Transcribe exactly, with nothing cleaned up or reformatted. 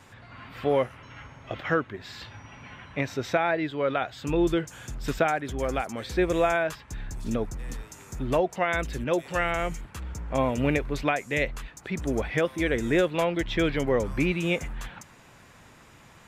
for a purpose. And societies were a lot smoother. Societies were a lot more civilized. No, low crime to no crime. Um, when it was like that, people were healthier, they lived longer, children were obedient.